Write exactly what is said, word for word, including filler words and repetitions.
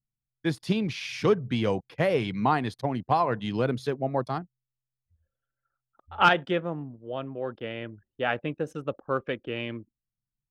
This team should be okay, minus Tony Pollard. Do you let him sit one more time? I'd give him one more game. Yeah, I think this is the perfect game